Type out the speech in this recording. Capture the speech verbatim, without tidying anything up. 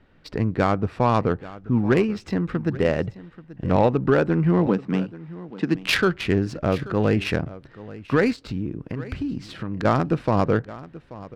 and God the Father, who raised him from the dead, and all the brethren who are with me, to the churches of Galatia. Grace to you and peace from God the Father